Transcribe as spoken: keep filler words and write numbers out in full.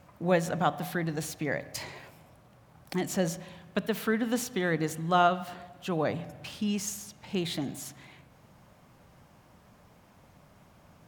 was about the fruit of the Spirit. And it says, but the fruit of the Spirit is love, joy, peace, patience,